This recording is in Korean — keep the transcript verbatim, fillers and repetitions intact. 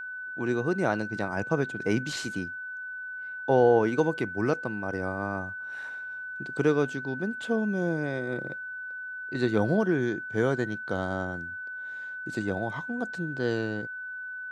우리가 흔히 아는 그냥 알파벳 좀 에이 비 씨 디. 어, 이거밖에 몰랐단 말이야. 근데 그래가지고 맨 처음에 이제 영어를 배워야 되니까 이제 영어 학원 같은데